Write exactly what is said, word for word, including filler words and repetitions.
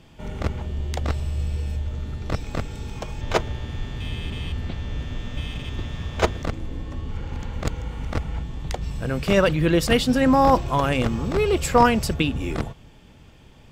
I don't care about your hallucinations anymore. I am really trying to beat you.